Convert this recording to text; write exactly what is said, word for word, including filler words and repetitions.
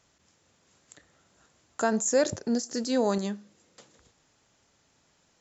концерт на стадионе